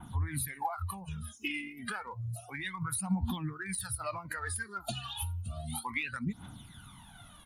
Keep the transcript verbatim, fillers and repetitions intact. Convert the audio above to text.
provincia del Huasco. Y claro, hoy día conversamos con Lorencia Salamanca Becerra, porque ella también